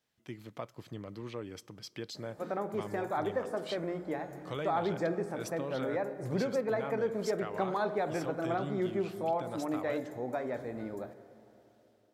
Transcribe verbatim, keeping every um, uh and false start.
Tych wypadków nie ma dużo, jest to bezpieczne. Mam, nie Kolejna rzecz jest to, że इस video को एक like कर दो क्योंकि अभी कमाल की अपडेट बताने वाला हूं कि YouTube Shorts मोनेटाइज होगा या फिर नहीं होगा।